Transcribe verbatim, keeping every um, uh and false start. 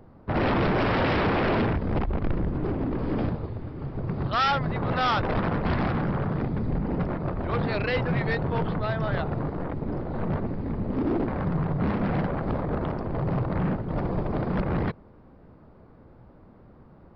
Gaar met die bananen. Jongens, je reed door die wind volgens mij, maar ja.